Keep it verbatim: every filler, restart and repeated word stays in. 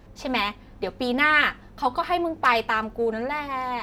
ใช่ไหมเดี๋ยวปีหน้าเขาก็ให้มึงไปตามกูนั่นแหละ